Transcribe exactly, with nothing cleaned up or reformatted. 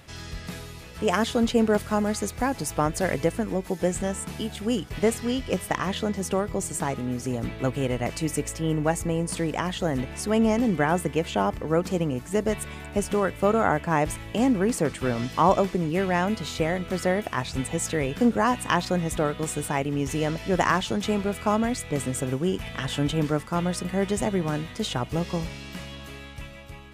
The Ashland Chamber of Commerce is proud to sponsor a different local business each week. This week, it's the Ashland Historical Society Museum, located at two sixteen West Main Street, Ashland. Swing in and browse the gift shop, rotating exhibits, historic photo archives, and research room, all open year-round to share and preserve Ashland's history. Congrats, Ashland Historical Society Museum. You're the Ashland Chamber of Commerce Business of the Week. Ashland Chamber of Commerce encourages everyone to shop local.